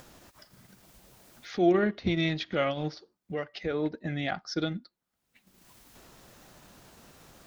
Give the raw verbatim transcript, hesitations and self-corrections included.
Four teenage girls were killed in the accident.